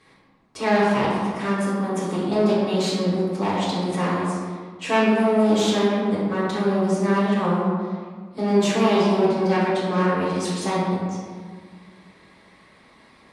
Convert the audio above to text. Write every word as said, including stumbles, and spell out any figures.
Terrified of the consequence of the indignation that flashed in his eyes, tremblingly assured him that Montoni was not at home, and entreated he would endeavour to moderate his resentment.